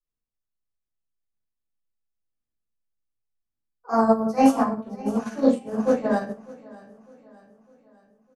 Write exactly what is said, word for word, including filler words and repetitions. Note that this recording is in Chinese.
呃，我在想读数学或者